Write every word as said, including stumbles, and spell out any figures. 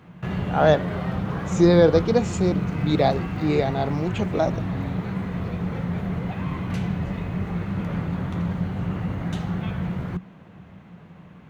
A ver, si de verdad quieres ser viral y ganar mucha plata,